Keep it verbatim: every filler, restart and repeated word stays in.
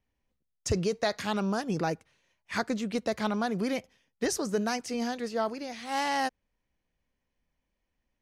to get that kind of money. Like, how could you get that kind of money? We didn't, this was the nineteen hundreds, y'all. We didn't have